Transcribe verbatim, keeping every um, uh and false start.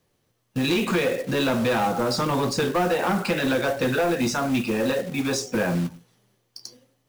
Le reliquie della beata sono conservate anche nella cattedrale di San Michele di Veszprém.